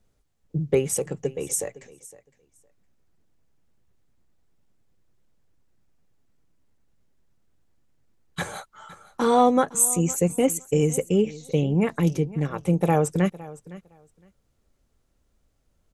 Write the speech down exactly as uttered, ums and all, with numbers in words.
basic of the basic. Um, seasickness is a thing. I did not think that I was gonna